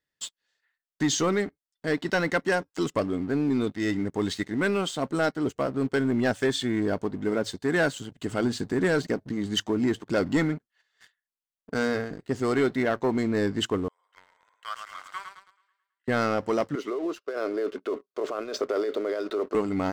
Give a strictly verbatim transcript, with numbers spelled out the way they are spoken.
τη Sony ε, και ήταν κάποια, τέλος πάντων, δεν είναι ότι έγινε πολύ συγκεκριμένος, απλά τέλος πάντων παίρνει μια θέση από την πλευρά της εταιρείας, στους επικεφαλής της εταιρείας για τις δυσκολίες του cloud gaming ε, και θεωρεί ότι ακόμη είναι δύσκολο το άθλημα αυτό για πολλαπλούς λόγους. Πέραν λέει ότι το προφανέστατα λέει το μεγαλύτερο πρόβλημα